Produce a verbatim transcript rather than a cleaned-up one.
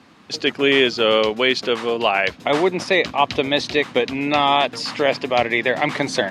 Realistically is a waste of a life. I wouldn't say optimistic, but not stressed about it either. I'm concerned.